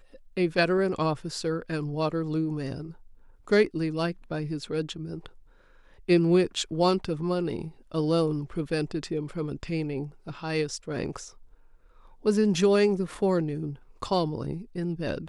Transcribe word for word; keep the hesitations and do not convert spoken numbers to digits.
a veteran officer and Waterloo man, greatly liked by his regiment, in which want of money alone prevented him from attaining the highest ranks, was enjoying the forenoon calmly in bed.